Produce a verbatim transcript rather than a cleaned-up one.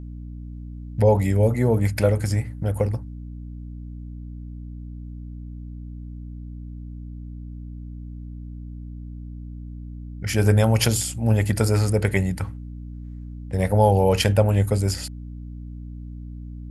Boggy, Boggy, Boggy, claro que sí, me acuerdo. Ush, yo tenía muchos muñequitos de esos de pequeñito. Tenía como ochenta muñecos de esos.